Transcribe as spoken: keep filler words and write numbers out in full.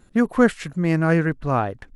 You questioned me and I replied.